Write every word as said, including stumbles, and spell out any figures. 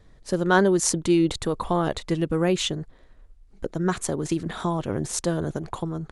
so the manner was subdued to a quiet deliberation, but the matter was even harder and sterner than common.